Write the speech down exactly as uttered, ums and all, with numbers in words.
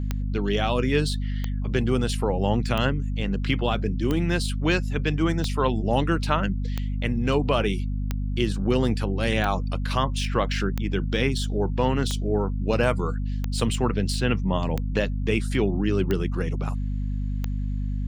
The reality is, I've been doing this for a long time, and the people I've been doing this with have been doing this for a longer time, and nobody is willing to lay out a comp structure, either base or bonus or whatever, some sort of incentive model that they feel really, really great about.